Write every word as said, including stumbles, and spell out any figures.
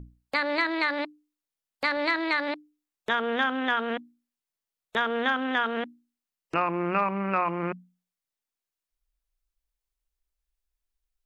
Nom nom nom. Nom nom nom. Nom nom nom. Nom nom nom. Nom nom nom.